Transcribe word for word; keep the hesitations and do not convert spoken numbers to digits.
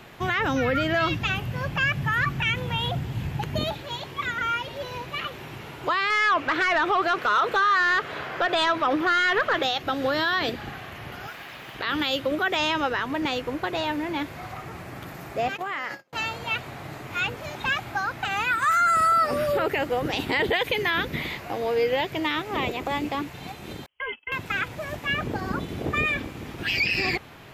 Con lái bằng nguội đi luôn. Wow, hai bạn Thu cao cổ có có đeo vòng hoa rất là đẹp bạn Muội ơi. Bạn này cũng có đeo mà bạn bên này cũng có đeo nữa nè. Đẹp quá à. Thu cao cổ mẹ rớt cái nón. Bạn Muội bị rớt cái nón rồi, nhặt lên con.